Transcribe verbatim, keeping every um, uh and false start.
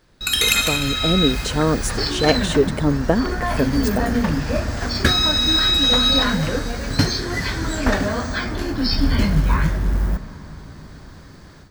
By any chance the cheque should come back from his bank.